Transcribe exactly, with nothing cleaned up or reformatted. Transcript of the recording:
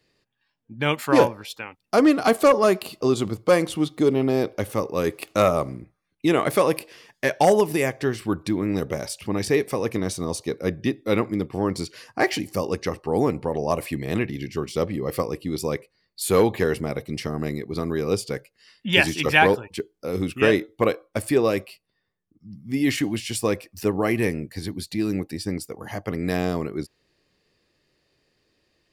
Note for yeah. Oliver Stone. I mean, I felt like Elizabeth Banks was good in it. I felt like, um, you know, I felt like all of the actors were doing their best. When I say it felt like an S N L skit, I did. I don't mean the performances. I actually felt like Josh Brolin brought a lot of humanity to George W. I felt like he was like so charismatic and charming. It was unrealistic. Yes, exactly. Brolin, uh, who's great. Yeah. But I, I feel like the issue was just like the writing, because it was dealing with these things that were happening now, and it was